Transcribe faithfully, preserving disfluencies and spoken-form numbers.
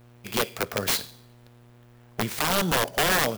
you get per person. We found more oil